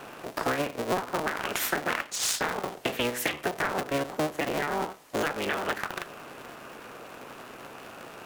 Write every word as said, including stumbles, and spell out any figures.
great walk around for that. So if you think that that would be a cool video, let me know in the comments.